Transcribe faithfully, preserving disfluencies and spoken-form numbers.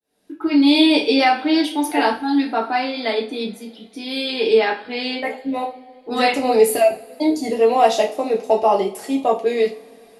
connais, et après, je pense qu'à la fin, le papa, il a été exécuté, et après... Exactement. Ouais. Exactement, mais c'est un film qui vraiment à chaque fois me prend par les tripes un peu.